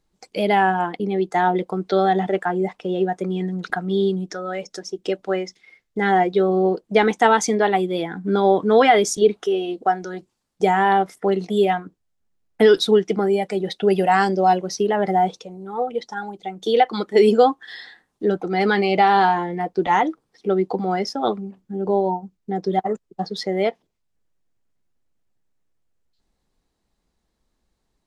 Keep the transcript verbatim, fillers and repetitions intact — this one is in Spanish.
era inevitable con todas las recaídas que ella iba teniendo en el camino y todo esto, así que pues nada, yo ya me estaba haciendo a la idea. No, no voy a decir que cuando ya fue el día, el, su último día, que yo estuve llorando o algo así, la verdad es que no, yo estaba muy tranquila, como te digo, lo tomé de manera natural, lo vi como eso, algo natural que va a suceder.